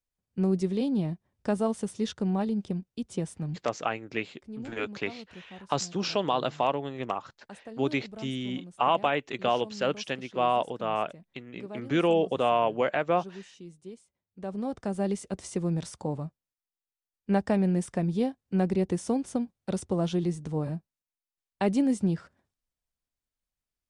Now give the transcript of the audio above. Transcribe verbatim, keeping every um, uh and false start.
На удивление, казался слишком маленьким и тесным. Das eigentlich wirklich. Hast du schon mal Erfahrungen gemacht, wo dich die Arbeit, egal ob selbstständig war oder in, in, im Büro oder wherever, давно отказались от всего мирского. На каменной скамье, нагретой солнцем, расположились двое. Один из них